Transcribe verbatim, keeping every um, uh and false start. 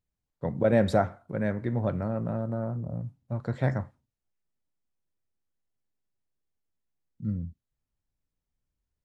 Còn bên em sao, bên em cái mô hình nó nó nó nó, nó có khác không? Ừ.